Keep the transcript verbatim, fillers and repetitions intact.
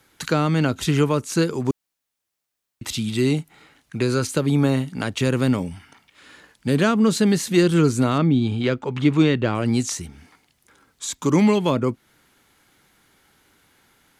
Tkáme na křižovatce obou třídy, kde zastavíme na červenou. Nedávno se mi svěřil známý, jak obdivuje dálnici. Z Krumlova do